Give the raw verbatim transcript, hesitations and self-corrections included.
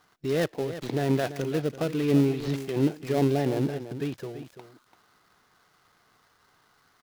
The airport is named after Liverpudlian musician John Lennon and the Beatles.